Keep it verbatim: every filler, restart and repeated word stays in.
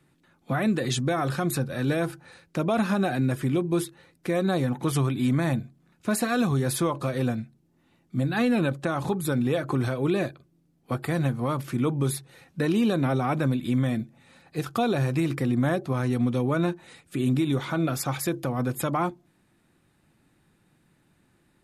وعند إشباع الخمسة آلاف تبرهن أن فيلبس كان ينقصه الإيمان، فسأله يسوع قائلا: من أين نبتاع خبزا ليأكل هؤلاء؟ وكان جواب فيلبس دليلا على عدم الإيمان، إذ قال هذه الكلمات وهي مدونة في إنجيل يوحنا أصحاح ستة وعدد سبعة: